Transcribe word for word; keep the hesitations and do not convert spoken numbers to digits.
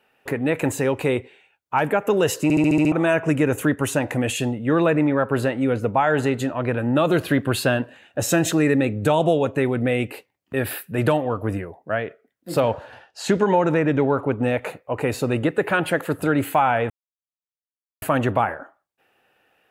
look at Nick and say, okay, I've got the listing, you automatically get a three percent commission. You're letting me represent you as the buyer's agent. I'll get another three percent. Essentially, they make double what they would make if they don't work with you, right? Okay. So super motivated to work with Nick. Okay, so they get the contract for thirty-five, find your buyer.